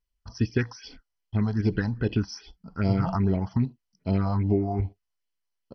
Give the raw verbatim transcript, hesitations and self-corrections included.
sechs haben wir diese Band Battles äh, am Laufen, äh, wo